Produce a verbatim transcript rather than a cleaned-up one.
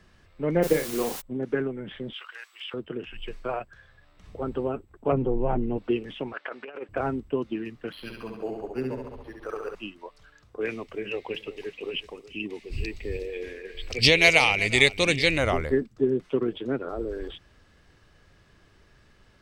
non è bello, non è bello nel senso che di solito le società quando, va, quando vanno bene, insomma, cambiare tanto diventa sempre un po' interrogativo. Poi hanno preso questo direttore sportivo così che generale, direttore generale. Direttore generale